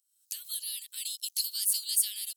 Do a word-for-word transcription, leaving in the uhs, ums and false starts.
वातावरण आणि इथं वाजवलं जाणारं